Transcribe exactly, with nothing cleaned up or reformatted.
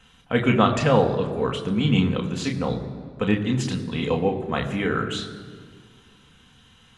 I could not tell, of course, the meaning of the signal, but it instantly awoke my fears.